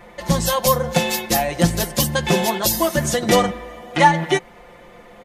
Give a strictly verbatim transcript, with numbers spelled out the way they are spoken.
Con sabor, y a ellas les gusta como nos mueve el Señor.